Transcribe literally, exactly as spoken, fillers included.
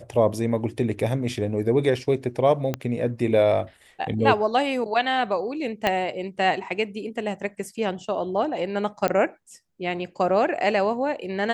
تراب زي ما قلت لك أهم شيء، لأنه إذا وقع شوية تراب ممكن يؤدي ل لا إنه. والله، هو انا بقول انت انت الحاجات دي انت اللي هتركز فيها ان شاء الله، لان انا قررت يعني قرار الا وهو ان انا